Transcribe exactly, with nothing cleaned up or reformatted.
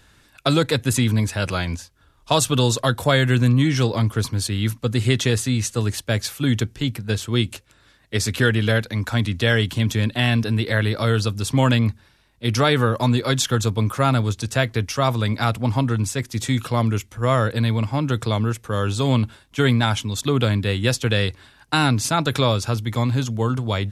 A look at this evening's headlines. Hospitals are quieter than usual on Christmas Eve, but the H S E still expects flu to peak this week. A security alert in County Derry came to an end in the early hours of this morning. A driver on the outskirts of Buncrana was detected travelling at one hundred sixty-two kilometres per hour in a one hundred kilometres per hour zone during National Slowdown Day yesterday, and Santa Claus has begun his worldwide